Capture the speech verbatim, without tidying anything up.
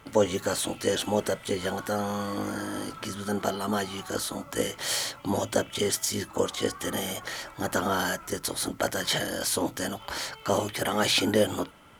Pojika sunte smotapche jangtan kisbutan parlamaji ka sunte motapche sti korchestene ngatanga te tsoksun patacha sunte no ka hokiranga shinde no